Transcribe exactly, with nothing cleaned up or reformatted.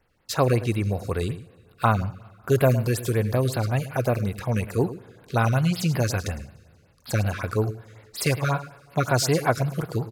सावरायगिरि महरै आं गोदान रेस्टुरेन्टआव जानाय आदारनि थावनायखौ लानानै जिंगा जादों। जानो हागौ शेफआ माखासे आगानफोरखौ